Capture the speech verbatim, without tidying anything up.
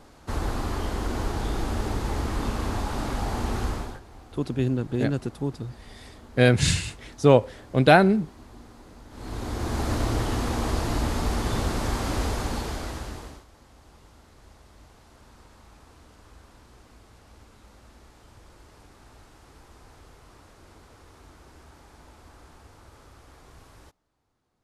Tote Behinderte, behinderte ja. Tote. Ähm, so, und dann...